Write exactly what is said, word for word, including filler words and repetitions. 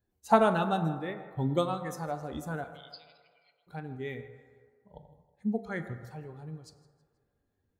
살아남았는데 건강하게 살아서 이 사람이 하는 게 어, 행복하게 그렇게 살려고 하는 거죠.